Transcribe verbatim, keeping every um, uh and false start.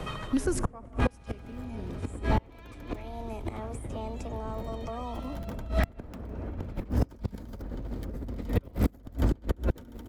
Missus Crawford was taking news. It started to rain and I was standing all alone.